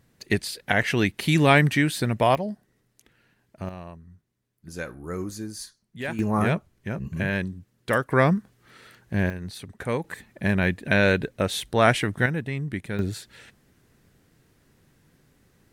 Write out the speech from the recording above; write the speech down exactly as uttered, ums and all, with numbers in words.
It's actually key lime juice in a bottle. Um, Is that roses? Yeah. Key lime? Yep. Yep. Mm-hmm. And dark rum and some Coke. And I add a splash of grenadine because